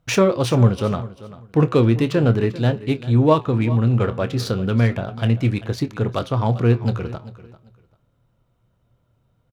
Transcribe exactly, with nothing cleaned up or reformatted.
कुशळ असो म्हणचो ना, पूण कवितेच्या नदरेंतल्यान एक युवा कवी म्हणून घडपाची संद मेळटा आनी ती विकसीत करपाचो हांव प्रयत्न करतां.